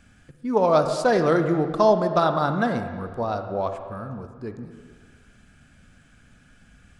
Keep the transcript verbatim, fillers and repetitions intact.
"If you are a sailor, you will call me by my name," replied Washburn with dignity.